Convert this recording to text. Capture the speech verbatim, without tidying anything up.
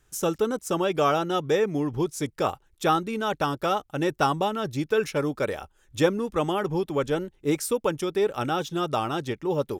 સલ્તનત સમયગાળાના બે મૂળભૂત સિક્કા ચાંદીના ટાંકા અને તાંબાના જિતલ શરૂ કર્યા, જેમનું પ્રમાણભૂત વજન એકસો પંચોતેર અનાજના દાણા જેટલું હતું.